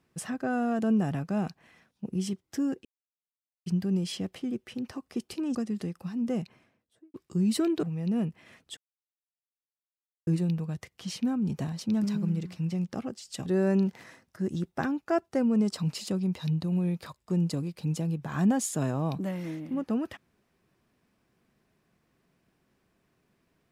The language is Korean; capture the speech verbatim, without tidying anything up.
사가던 나라가 뭐 이집트, 인도네시아, 필리핀, 터키, 튀니가들도 있고 한데 의존도 보면은 의존도가 특히 심합니다. 식량 자급률이 음. 굉장히 떨어지죠. 그런 그 이 빵값 때문에 정치적인 변동을 겪은 적이 굉장히 많았어요. 네. 뭐 너무 다